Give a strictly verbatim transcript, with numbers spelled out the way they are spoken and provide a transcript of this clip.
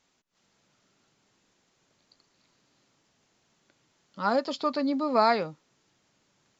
а это что то не бываю